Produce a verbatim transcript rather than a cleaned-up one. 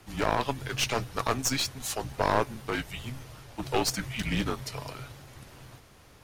Jahren entstanden Ansichten von Baden bei Wien und aus dem Hilenental.